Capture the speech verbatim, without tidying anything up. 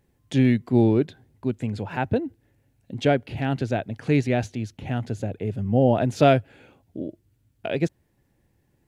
do good, good things will happen. And Job counters that, and Ecclesiastes counters that even more. And so I guess